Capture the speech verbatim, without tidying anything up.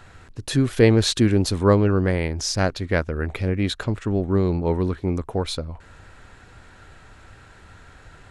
The two famous students of Roman remains sat together in Kennedy's comfortable room overlooking the Corso.